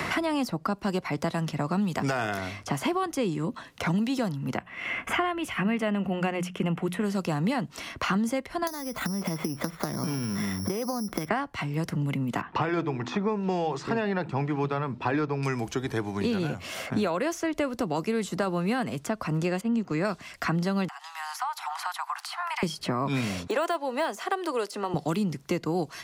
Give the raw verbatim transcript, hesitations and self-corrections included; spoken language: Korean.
사냥에 적합하게 발달한 개라고 합니다. 네. 자, 세 번째 이유 경비견입니다. 사람이 잠을 자는 공간을 지키는 보초를 서게 하면 밤새 편안하게 잠을 잘 수 있었어요. 음. 네 번째가 반려동물입니다. 반려동물. 지금 뭐 사냥이나 경비보다는 반려동물 목적이 대부분이잖아요. 예, 예. 네. 이 어렸을 때부터 먹이를 주다 보면 애착 관계가 생기고요. 감정을 나누면서 정서적으로 친밀해지죠. 음. 이러다 보면 사람도 그렇지만 뭐 어린 늑대도